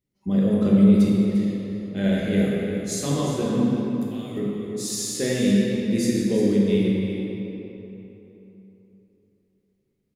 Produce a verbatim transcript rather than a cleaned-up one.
my own community uh, here. Some of them are saying this is what we need.